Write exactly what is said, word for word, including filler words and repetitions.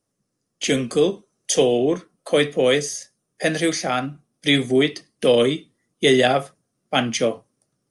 Jyngl, Töwr, Coed Poeth, Penrhiwllan, Briwfwyd, Doi, Ieuaf, Banjo.